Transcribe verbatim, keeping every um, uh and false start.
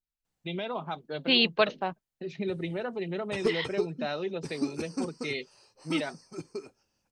Primero, ajá, te Sí, pregunto, porfa. lo primero, primero me lo he preguntado y lo segundo es porque, mira,